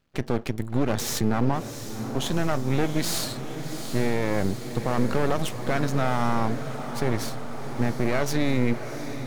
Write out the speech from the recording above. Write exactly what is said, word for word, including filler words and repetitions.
και, το, και την κούραση συνάμα, πώς είναι να δουλεύεις και το παραμικρό λάθος που κάνεις να, ξέρεις, να επηρεάζει